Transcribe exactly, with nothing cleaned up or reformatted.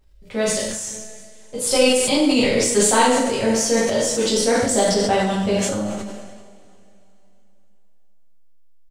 Characteristics. It states in meters the size of the Earth's surface, which is represented by one pixel.